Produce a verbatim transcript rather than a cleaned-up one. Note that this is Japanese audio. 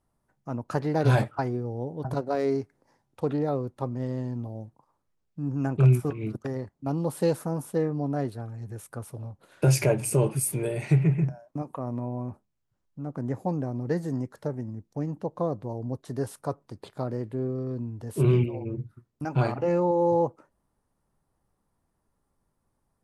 あの限られたはい。回をお互い取り合うためのなんうん、かツールうん。で何の生産性もないじゃないですか。その、確かにそうですね。なんかあの、なんか日本であのレジに行くたびにポイントカードはお持ちですかって聞かれるんでうすけど、ん。なんかあれはい。を